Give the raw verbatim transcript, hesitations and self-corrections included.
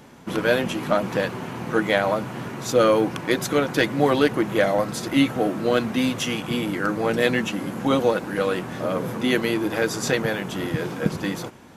of energy content per gallon. So it's going to take more liquid gallons to equal one D G E, or one energy equivalent really of D M E that has the same energy as, as diesel.